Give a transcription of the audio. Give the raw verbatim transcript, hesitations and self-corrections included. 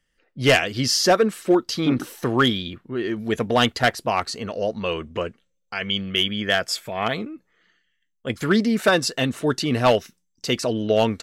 Yeah, he's seven fourteen three with a blank text box in alt mode, but I mean, maybe that's fine. Like three defense and fourteen health takes a long